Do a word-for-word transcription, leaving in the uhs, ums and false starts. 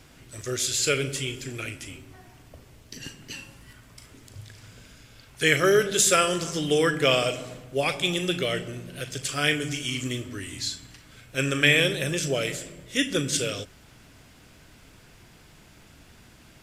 and verses seventeen through nineteen. They heard the sound of the Lord God walking in the garden at the time of the evening breeze, and the man and his wife hid themselves